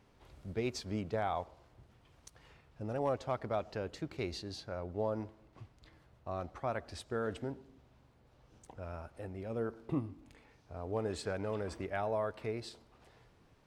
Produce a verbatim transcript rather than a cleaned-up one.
Bates v. Dow. And then I want to talk about uh, two cases, uh, one on product disparagement, uh, and the other uh, one is uh, known as the Alar case.